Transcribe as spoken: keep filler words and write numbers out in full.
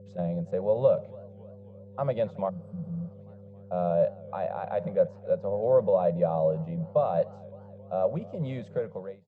saying and say, well, look, I'm against Martin. Uh, I, I think that's that's a horrible ideology, but uh, we can use critical race